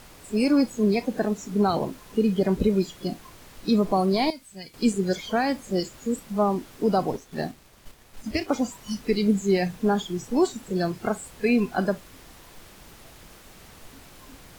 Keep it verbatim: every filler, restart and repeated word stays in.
ассоциируется некоторым сигналом, триггером привычки, и выполняется и завершается с чувством удовольствия. Теперь, пожалуйста, переведи нашим слушателям простым, адап...